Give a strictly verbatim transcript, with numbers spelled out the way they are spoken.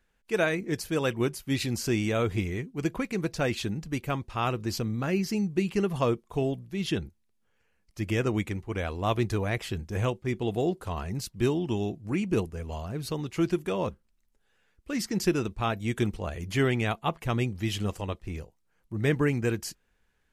G'day, it's Phil Edwards, Vision C E O here, with a quick invitation to become part of this amazing beacon of hope called Vision. Together we can put our love into action to help people of all kinds build or rebuild their lives on the truth of God. Please consider the part you can play during our upcoming Vision-a-thon appeal, remembering that it's